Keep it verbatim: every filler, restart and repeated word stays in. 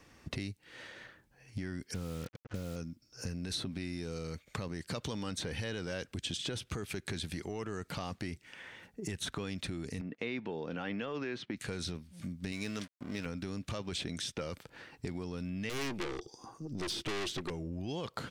You're, uh, uh, and this will be uh, probably a couple of months ahead of that, which is just perfect because if you order a copy, it's going to enable, and I know this because of being in the, you know, doing publishing stuff, it will enable the stores to go, look,